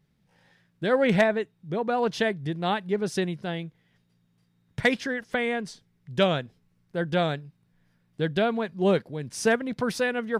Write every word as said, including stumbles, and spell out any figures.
There we have it. Bill Belichick did not give us anything. Patriot fans, done. They're done. They're done with, look, when seventy percent of your